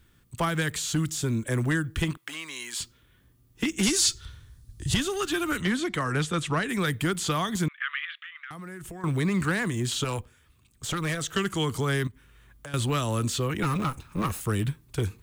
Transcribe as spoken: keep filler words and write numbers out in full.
five X suits and, and weird pink beanies. He, he's he's a legitimate music artist that's writing like good songs, and I mean he's being nominated for and winning Grammys, so certainly has critical acclaim as well. And so, you know, I'm not I'm not afraid to